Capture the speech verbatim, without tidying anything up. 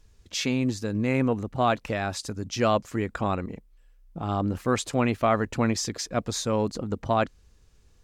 changed the name of the podcast to the Job Free Economy. Um, the first twenty-five or twenty-six episodes of the podcast